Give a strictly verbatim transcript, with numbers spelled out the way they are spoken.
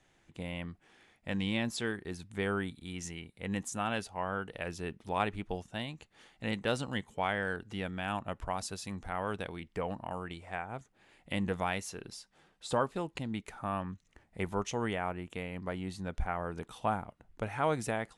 game? And the answer is very easy, and it's not as hard as it, a lot of people think, and it doesn't require the amount of processing power that we don't already have in devices. Starfield can become a virtual reality game by using the power of the cloud. But how exactly